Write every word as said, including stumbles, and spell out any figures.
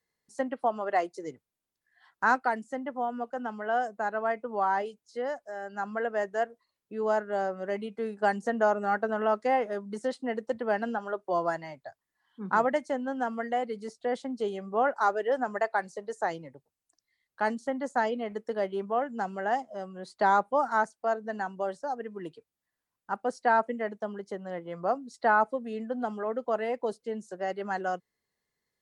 Consent form അവർ അയച്ചു തരും. ആ കൺസെന്റ് ഫോം ഒക്കെ നമ്മൾ തറവായിട്ട് വായിച്ച് നമ്മൾ whether you are ready to consent or not എന്നുള്ളതൊക്കെ ഡിസിഷൻ എടുത്തിട്ട് വേണം നമ്മൾ പോവാനായിട്ട്. അവിടെ ചെന്ന് നമ്മളുടെ രജിസ്ട്രേഷൻ ചെയ്യുമ്പോൾ അവര് നമ്മുടെ കൺസെന്റ് സൈൻ എടുക്കും. കൺസെന്റ് സൈൻ എടുത്തു കഴിയുമ്പോൾ നമ്മളെ staff as per the numbers അവർ വിളിക്കും. അപ്പൊ സ്റ്റാഫിന്റെ അടുത്ത് നമ്മൾ ചെന്ന് കഴിയുമ്പോൾ സ്റ്റാഫ് വീണ്ടും നമ്മളോട് കുറെ ക്വസ്റ്റ്യൻസ്, കാര്യം അലോ